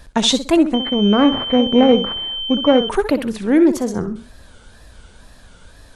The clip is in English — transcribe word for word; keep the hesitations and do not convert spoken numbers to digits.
I should think that your nice straight legs would grow crooked with rheumatism.